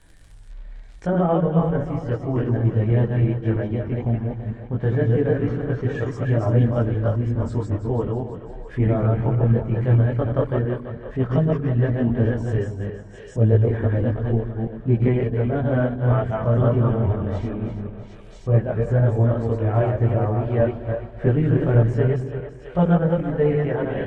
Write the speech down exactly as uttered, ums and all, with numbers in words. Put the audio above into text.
تم بعض الأفرسيس يقول أن بدايات جمعيتكم متجذرة في الخطة الشخصية العميقة للقديس ناسوس نيكولو في نار الحب التي كانت تنتقل في قلب الله المتجسد والتي حملته لكي يتماهى مع الفقراء والمهمشين. وإذ أحسنه نقص الرعاية الدعوية في الريف الفرنسي قدم في البداية على